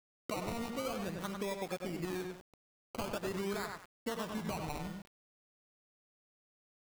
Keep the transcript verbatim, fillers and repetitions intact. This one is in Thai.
ก่อนหน้านี้ก็ยังเห็นทำตัวปกติดีพอจะไปดูล่ะก็มาคิดแบบนั้น